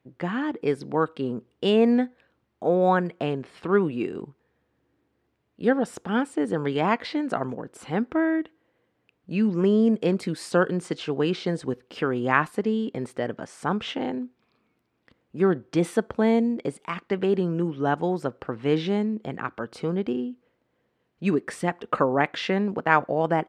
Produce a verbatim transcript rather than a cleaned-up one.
God is working in, on, and through you. Your responses and reactions are more tempered. You lean into certain situations with curiosity instead of assumption. Your discipline is activating new levels of provision and opportunity. You accept correction without all that